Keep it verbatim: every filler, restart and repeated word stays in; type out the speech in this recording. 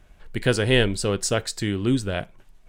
because of him, so it sucks to lose that.